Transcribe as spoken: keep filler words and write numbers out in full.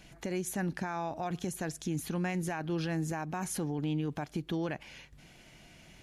Tristan kao orkestarski instrument zadužen za basovu liniju partiture.